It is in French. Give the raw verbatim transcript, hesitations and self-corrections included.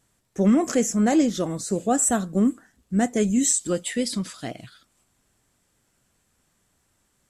Pour montrer son allégeance au roi Sargon, Matthaius doit tuer son frère.